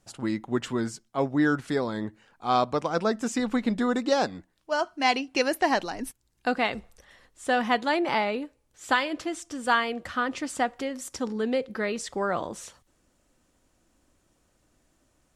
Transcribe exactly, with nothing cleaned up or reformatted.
last week, which was a weird feeling. Uh, but I'd like to see if we can do it again. Well, Maddie, give us the headlines. Okay. So headline A, scientists design contraceptives to limit gray squirrels.